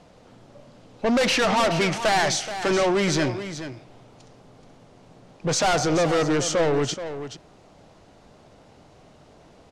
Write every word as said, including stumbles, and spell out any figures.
What makes your heart beat fast for no reason besides the lover of your soul? Which